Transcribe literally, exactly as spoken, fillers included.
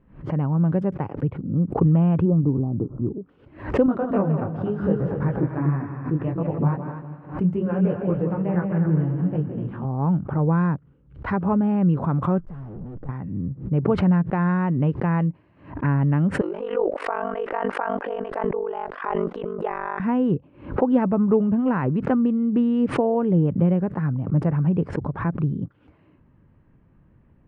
แสดงว่ามันก็จะแตะไปถึงคุณแม่ที่ยังดูแลเด็กอยู่ซึ่งมันก็ตรงกับที่เคยไปสัมภาษณ์ครูกาคือแกก็บอกว่าจริงๆแล้วเด็กควรจะต้องได้รับการดูแลตั้งแต่อยู่ในท้องเพราะว่าถ้าพ่อแม่มีความเข้าใจในการในโภชนาการในการอ่านหนังสือให้ลูกฟังในการฟังเพลงในการดูแลครรภ์กินยาให้พวกยาบำรุงทั้งหลายวิตามิน บี โฟเลตใดๆก็ตามเนี่ยมันจะทำให้เด็กสุขภาพดี